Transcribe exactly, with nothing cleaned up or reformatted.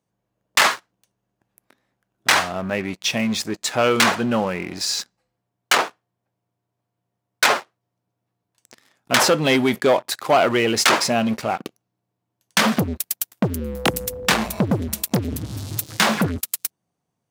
Uh, maybe change the tone of the noise. And suddenly we've got quite a realistic sounding clap.